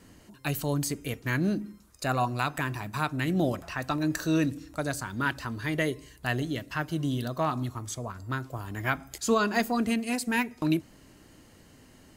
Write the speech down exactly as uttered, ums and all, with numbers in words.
iPhone สิบเอ็ด นั้นจะรองรับการถ่ายภาพ Night Mode ถ่ายตอนกลางคืนก็จะสามารถทำให้ได้รายละเอียดภาพที่ดีแล้วก็มีความสว่างมากกว่านะครับส่วน iPhone เท็น เอส Max ตรงนี้